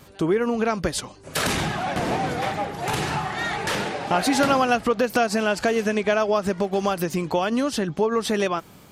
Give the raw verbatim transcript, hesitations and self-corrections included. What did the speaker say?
tuvieron un gran peso. Así sonaban las protestas en las calles de Nicaragua hace poco más de cinco años. El pueblo se levantó.